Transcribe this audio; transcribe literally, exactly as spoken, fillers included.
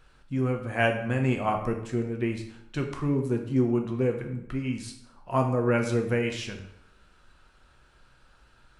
You have had many opportunities to prove that you would live in peace on the reservation.